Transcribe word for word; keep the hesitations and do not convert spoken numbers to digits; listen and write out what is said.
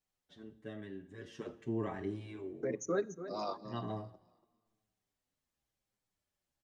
عشان تعمل فيرتشوال تور عليه و... فيرتشوال اه اه اه